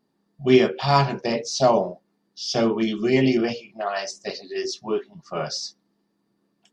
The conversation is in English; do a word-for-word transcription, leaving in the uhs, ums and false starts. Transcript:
We are part of that soul, so we really recognize that it is working for us.